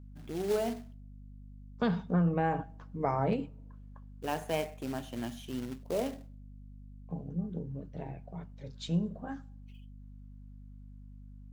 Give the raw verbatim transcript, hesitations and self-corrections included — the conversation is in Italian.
due, Ah, vabbè, vai. la settima ce n'ha cinque, uno, due, tre, quattro, cinque.